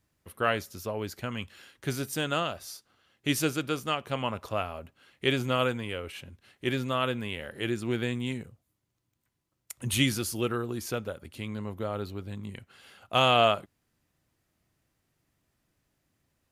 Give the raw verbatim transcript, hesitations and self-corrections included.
of Christ is always coming because it's in us. He says it does not come on a cloud. It is not in the ocean. It is not in the air. It is within you. Jesus literally said that. The kingdom of God is within you. Uh,